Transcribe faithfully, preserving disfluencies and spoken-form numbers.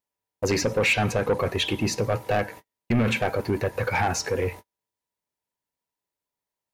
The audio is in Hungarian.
Az iszapos sáncálkokat is kitisztogatták, gyümölcsfákat ültettek a ház köré.